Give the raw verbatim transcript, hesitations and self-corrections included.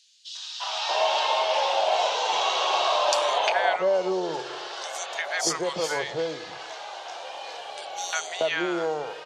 Quero dizer para vocês da minha